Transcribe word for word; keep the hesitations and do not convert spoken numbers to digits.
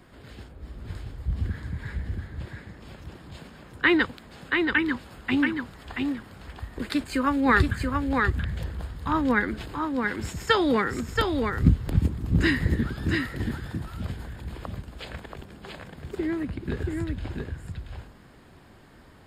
I know, I know, I know, I know, I know, I know. It gets you all warm, it gets you all warm. All warm, all warm, so warm, so warm. You're really cute, you're really cute.